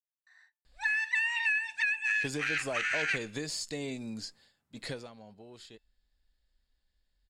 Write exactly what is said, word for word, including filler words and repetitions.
Because if it's like, okay, this stings because I'm on bullshit.